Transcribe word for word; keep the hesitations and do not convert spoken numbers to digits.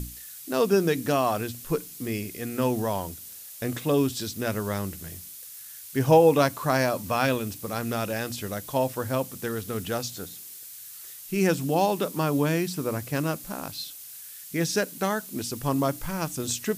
Know then that God has put me in no wrong, and closed his net around me. Behold, I cry out violence, but I'm not answered. I call for help, but there is no justice. He has walled up my way so that I cannot pass. He has set darkness upon my path and stripped